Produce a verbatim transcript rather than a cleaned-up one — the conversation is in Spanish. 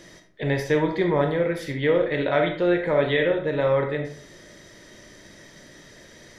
En este último año recibió el hábito de caballero de la Orden